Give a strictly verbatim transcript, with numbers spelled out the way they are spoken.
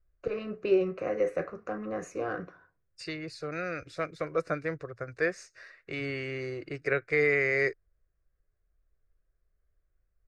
que impiden que haya esta contaminación. Sí, son, son, son bastante importantes y, y creo que